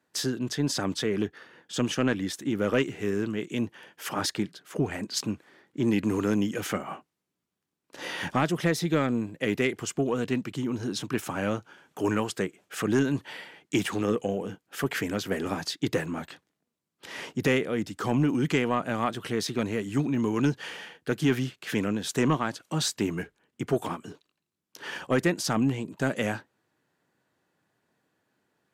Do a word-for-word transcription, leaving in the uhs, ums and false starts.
tiden til en samtale, som journalist Eva Reh havde med en fraskilt fru Hansen i nitten niogfyrre. Radioklassikeren er i dag på sporet af den begivenhed, som blev fejret grundlovsdag forleden, hundrede-året for kvinders valgret i Danmark. I dag og i de kommende udgaver af Radioklassikeren her i juni måned, der giver vi kvinderne stemmeret og stemme i programmet. Og i den sammenhæng, der er